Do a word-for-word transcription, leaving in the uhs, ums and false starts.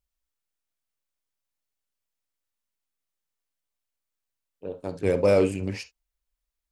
Evet kanka ya bayağı üzülmüş.